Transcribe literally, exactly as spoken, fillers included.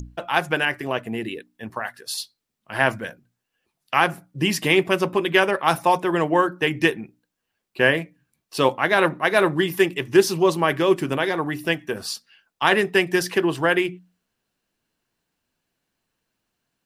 I've been acting like an idiot in practice. I have been. I've these game plans I'm putting together, I thought they were going to work. They didn't. Okay? So I got to I got to rethink. If this was my go-to, then I got to rethink this. I didn't think this kid was ready.